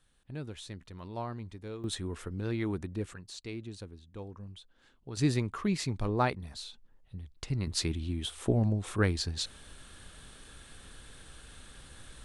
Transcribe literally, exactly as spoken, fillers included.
Another symptom alarming to those who were familiar with the different stages of his doldrums was his increasing politeness and a tendency to use formal phrases.